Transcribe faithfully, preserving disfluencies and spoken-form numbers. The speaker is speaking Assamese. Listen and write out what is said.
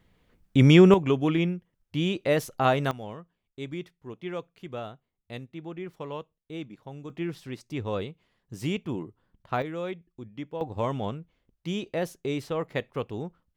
ইমিউনোগ্লোবুলিন টি এছ আই নামৰ এবিধ প্ৰতিৰক্ষী বা এণ্টিবডীৰ ফলত এই বিসংগতিৰ সৃষ্টি হয়, যিটোৰ থাইৰয়ড উদ্দীপক হৰম'ন টি এছ এইচ ৰ ক্ষেত্ৰতো